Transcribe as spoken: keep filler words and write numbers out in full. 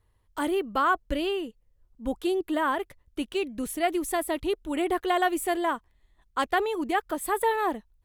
अरे बापरे! Booking clerk ticket दुसऱ्या दिवसासाठी पुढे ढकलायला विसरला. आता मी उद्या कसा जाणार?